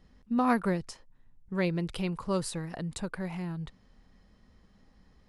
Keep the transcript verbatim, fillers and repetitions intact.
Margaret! Raymond came closer and took her hand.